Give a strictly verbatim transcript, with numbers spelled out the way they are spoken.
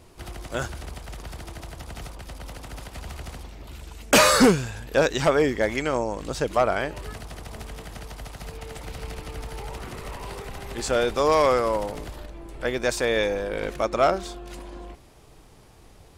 ya, ya veis que aquí no, no se para, ¿eh? Y sobre todo hay que tirarse para atrás.